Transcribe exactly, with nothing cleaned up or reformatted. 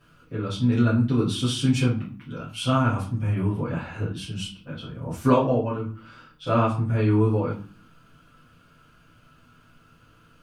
eller sådan et eller andet, du ved, så synes jeg, så har jeg haft en periode, hvor jeg havde synes, altså jeg var flov over det, så har jeg haft en periode, hvor jeg